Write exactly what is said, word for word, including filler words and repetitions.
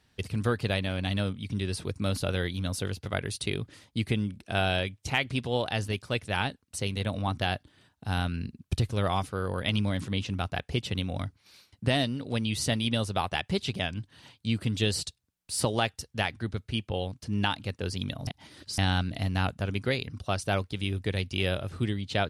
with ConvertKit, I know, and I know you can do this with most other email service providers too. You can uh, tag people as they click that, saying they don't want that um, particular offer or any more information about that pitch anymore. Then when you send emails about that pitch again, you can just select that group of people to not get those emails. Um, and that, that'll be great. And plus, that'll give you a good idea of who to reach out